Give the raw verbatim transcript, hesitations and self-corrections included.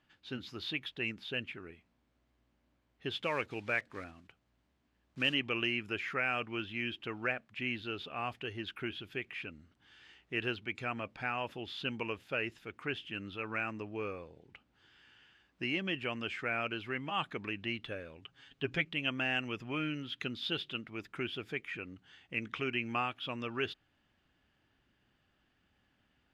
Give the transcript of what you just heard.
since the sixteenth century. Historical background. Many believe the shroud was used to wrap Jesus after his crucifixion. It has become a powerful symbol of faith for Christians around the world. The image on the shroud is remarkably detailed, depicting a man with wounds consistent with crucifixion, including marks on the wrist.